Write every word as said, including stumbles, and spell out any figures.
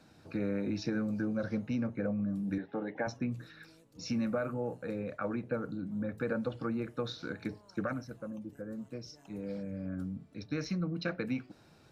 que hice de un, de un argentino que era un, un director de casting. Sin embargo, eh, ahorita me esperan dos proyectos que, que van a ser también diferentes. Eh, estoy haciendo mucha película.